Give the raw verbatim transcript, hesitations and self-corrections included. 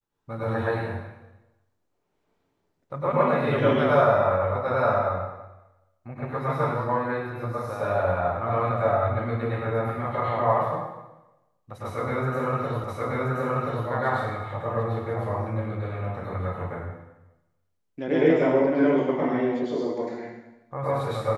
ما ده حقيقة. طب طب بقول بقول لك لك ايه، ايه لو لو كده، كده، لو لو كده كده ممكن ممكن مثلا مثلا الاسبوع الاسبوع الجاي الجاي تنزل، تنزل، بس بس آه، آه، انا انا وانت وانت نلم نلم الدنيا الدنيا كده كده، في في مكان مكان حلو حلو عارفه. عارفه. بس بس لو كده لازم ننزل انت انت بس لو كده لازم ننزل انت الاسبوع الجاي عشان نتخرج وكده، فعاوزين نلم الدنيا انا وانت كده نذاكر وكده. يا يا ريت ريت، انا انا برضه برضه الدنيا الدنيا مظبوطه مظبوطه معايا معايا، نفسي نفسي اظبطها يعني. اظبطها يعني. خلاص خلاص قشطة. قشطة.